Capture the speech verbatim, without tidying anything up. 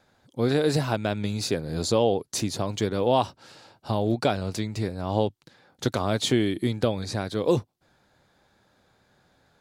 而且而且还蛮明显的。有时候起床觉得哇，好无感哦今天，然后就赶快去运动一下，就哦，